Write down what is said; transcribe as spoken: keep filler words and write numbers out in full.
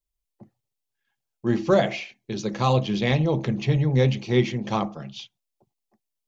Refresh is the college's annual continuing education conference.